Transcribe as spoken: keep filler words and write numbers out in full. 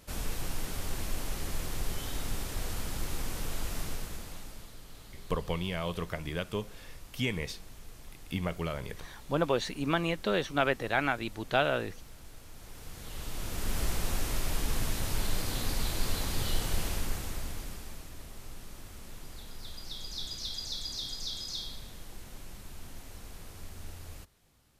Proponía a otro candidato. ¿Quién es Inmaculada Nieto? Bueno, pues Inma Nieto es una veterana diputada de...